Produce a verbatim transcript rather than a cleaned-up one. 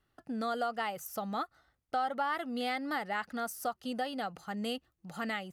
नलगाएसम्म तरबार म्यानमा राख्न सकिँदैन भन्ने भनाइ